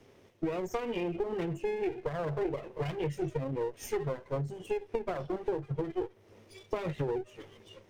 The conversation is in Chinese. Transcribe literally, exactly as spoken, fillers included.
原三年功能区域管委会的管理事权由市的核心区配套工作指挥部。暂时为止。